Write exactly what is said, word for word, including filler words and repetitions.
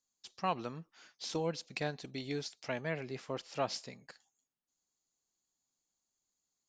Problem, swords began to be used primarily for thrusting.